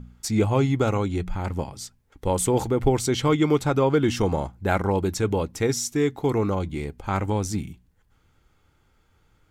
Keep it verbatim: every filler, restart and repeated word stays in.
توصیه‌هایی برای پرواز. پاسخ به پرسش‌های متداول شما در رابطه با تست کرونای پروازی.